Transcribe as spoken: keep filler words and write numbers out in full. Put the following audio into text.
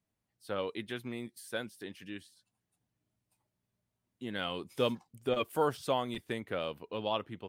So it just makes sense to introduce, you know, the the first song you think of. A lot of people